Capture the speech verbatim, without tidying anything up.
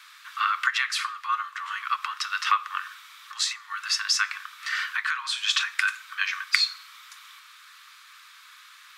uh, projects from the bottom drawing up onto the top one. We'll see more of this in a second. I could also just type the measurements.